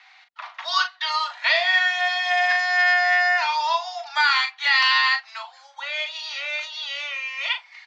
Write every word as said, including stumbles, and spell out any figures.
What the hell? Oh my God, no way.